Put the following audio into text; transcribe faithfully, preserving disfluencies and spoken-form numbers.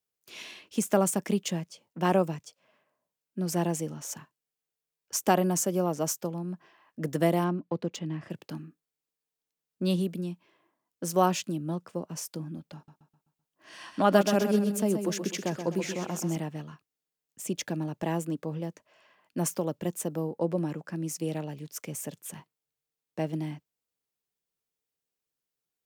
Chystala sa kričať, varovať, no zarazila sa. Starena sedela za stolom, k dverám otočená chrbtom. Nehybne, zvláštne mlkvo a stuhnuto. Mladá čarodejnica ju po špičkách obišla a zmeravela. Sička mala prázdny pohľad, na stole pred sebou oboma rukami zvierala ľudské srdce. Pevné,